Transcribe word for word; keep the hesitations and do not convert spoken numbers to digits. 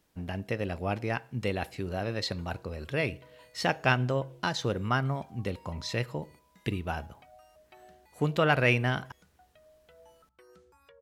comandante de la guardia de la ciudad de desembarco del rey, sacando a su hermano del consejo privado. Junto a la reina